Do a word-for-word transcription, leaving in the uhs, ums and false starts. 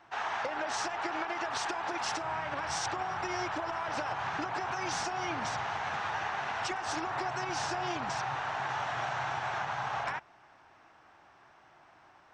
In the second minute of stoppage time has scored the equaliser. Look at these scenes. Just look at these scenes.